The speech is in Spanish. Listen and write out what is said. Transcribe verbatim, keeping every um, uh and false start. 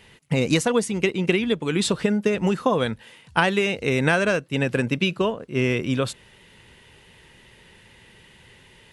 Eh, y es algo es incre- increíble porque lo hizo gente muy joven. Ale eh, Nadra tiene treinta y pico eh, y los